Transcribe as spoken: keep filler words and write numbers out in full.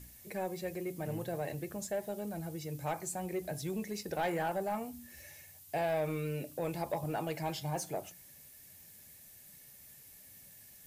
habe ich ja gelebt. Meine Mutter war Entwicklungshelferin. Dann habe ich in Pakistan gelebt als Jugendliche, drei Jahre lang. Ähm, und habe auch einen amerikanischen Highschool-Abschluss.